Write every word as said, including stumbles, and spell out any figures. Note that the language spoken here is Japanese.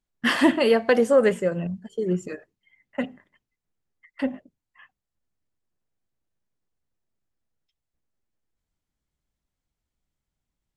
やっぱりそうですよね。おかしいですよね。